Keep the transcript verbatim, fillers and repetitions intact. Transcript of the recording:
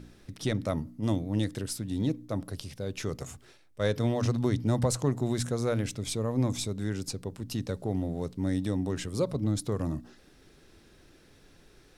Кем там, ну, у некоторых судей нет там каких-то отчетов, поэтому может быть. Но поскольку вы сказали, что все равно все движется по пути такому, вот мы идем больше в западную сторону,